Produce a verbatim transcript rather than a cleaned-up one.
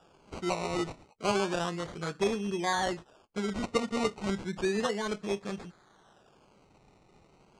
lives all around us in our daily lives, and we just don't know what time to do. I want to pay attention